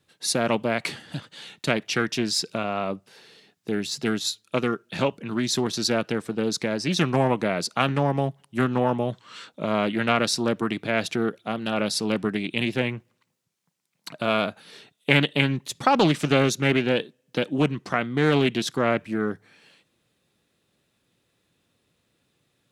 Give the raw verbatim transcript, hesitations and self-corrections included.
Saddleback type churches. Uh, there's there's other help and resources out there for those guys. These are normal guys. I'm normal. You're normal. Uh, you're not a celebrity pastor. I'm not a celebrity anything. Uh, and and probably for those maybe that, that wouldn't primarily describe your